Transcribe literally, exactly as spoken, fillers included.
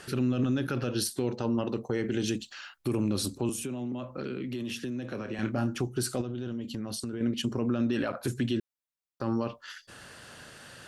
yatırımlarını ne kadar riskli ortamlarda koyabilecek durumdasın? Pozisyon alma e, genişliğin ne kadar? Yani ben çok risk alabilirim Ekin. Aslında benim için problem değil. Aktif bir gelir var.